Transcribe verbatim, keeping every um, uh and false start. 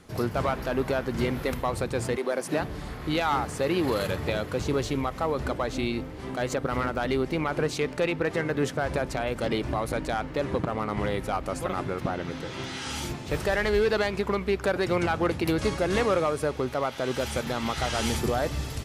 खुलताबाद तालुक्यात जेमतेम पावसाच्या सरी बरसल्या। या सरीवर त्या कशीबशी मका व कपाशी काहीशा प्रमाणात आली होती, मात्र शेतकरी प्रचंड दुष्काळाच्या छायेखाली पावसाच्या अत्यल्प प्रमाणामुळे जात असताना आपल्याला पाहायला मिळतं। शेतकऱ्यांनी विविध बँकेकडून पीक कर्ज घेऊन लागवड केली होती। कल्ले बोरगावसह खुलताबाद तालुक्यात सध्या मका काढणी सुरू आहे।